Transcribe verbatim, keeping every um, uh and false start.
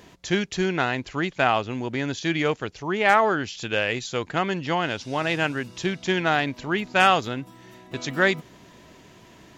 two two nine, three thousand. We'll be in the studio for three hours today, so come and join us, one eight hundred, two two nine, three thousand. It's a great